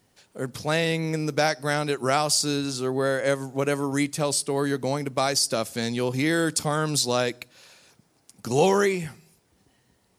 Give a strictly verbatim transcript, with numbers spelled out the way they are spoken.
or playing in the background at Rouse's or wherever, whatever retail store you're going to buy stuff in, you'll hear terms like glory,